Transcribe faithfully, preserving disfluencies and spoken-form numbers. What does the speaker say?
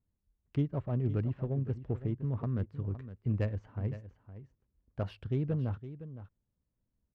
geht auf eine Überlieferung des Propheten Mohammed zurück, in der es heißt: Das Streben nach